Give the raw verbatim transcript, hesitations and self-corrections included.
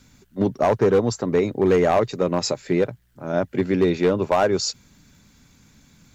alteramos também o layout da nossa feira, né, privilegiando vários